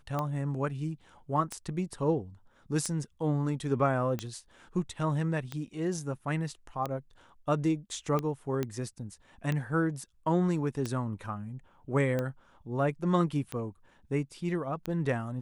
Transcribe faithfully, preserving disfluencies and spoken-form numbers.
tell him what he wants to be told, listens only to the biologists who tell him that he is the finest product of the struggle for existence, and herds only with his own kind, where, like the monkey folk, they teeter up and down